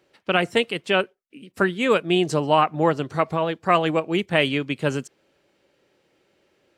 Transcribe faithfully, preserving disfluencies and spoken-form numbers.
But I think it just, for you, it means a lot more than probably probably what we pay you, because it's